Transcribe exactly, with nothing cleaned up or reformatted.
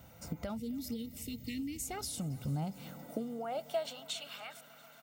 Então vamos logo focar nesse assunto, né? Como é que a gente